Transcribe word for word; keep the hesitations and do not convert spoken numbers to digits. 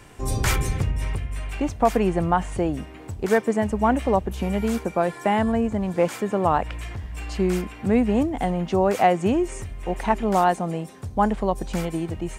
This property is a must-see. It represents a wonderful opportunity for both families and investors alike to move in and enjoy as is, or capitalise on the wonderful opportunity that this